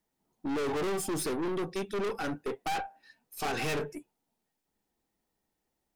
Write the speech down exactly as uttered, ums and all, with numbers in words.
Logró su segundo título ante Pat Flaherty.